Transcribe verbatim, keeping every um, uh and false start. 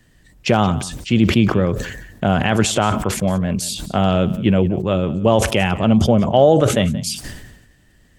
jobs, G D P growth, uh, average stock performance, uh, you know, uh, wealth gap, unemployment, all the things.